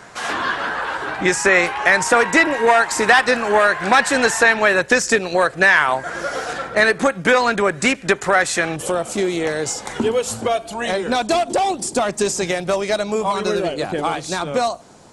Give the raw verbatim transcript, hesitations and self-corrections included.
You see, and so it didn't work. See, that didn't work, much in the same way that this didn't work now. And it put Bill into a deep depression for a few years. Give us about three and, years. No, don't don't start this again, Bill. We got to move oh, on to the. Right. Yeah. Okay, all right. Now, uh, Bill.